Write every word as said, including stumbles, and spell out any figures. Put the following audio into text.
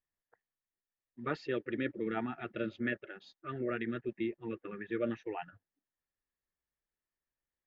Va ser el primer programa a transmetre's en l'horari matutí en la televisió veneçolana.